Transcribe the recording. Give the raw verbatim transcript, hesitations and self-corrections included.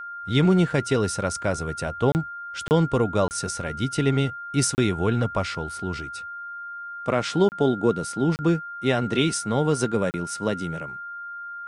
Ему не хотелось рассказывать о том, что он поругался с родителями и своевольно пошел служить. Прошло полгода службы, и Андрей снова заговорил с Владимиром.